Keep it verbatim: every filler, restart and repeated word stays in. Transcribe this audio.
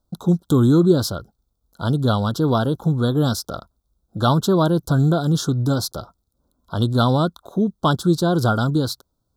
खूब तळयोबी आसात, आनी गांवाचें वारें खूब वेगळें आसता, गांवचें वारें थंड आनी शुध्द आसता, आनी गांवांत खूब पांचवीचार झाडांबी आसतात.